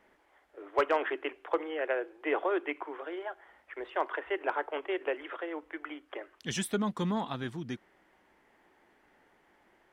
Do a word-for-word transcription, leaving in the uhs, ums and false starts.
Voyant que j'étais le premier à la redécouvrir, je me suis empressé de la raconter et de la livrer au public. Et justement, comment avez-vous découvert